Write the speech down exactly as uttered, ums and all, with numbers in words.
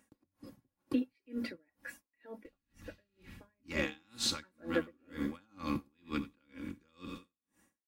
Each Interex held the office for only five years. Yes, I can remember very well. We would uh, go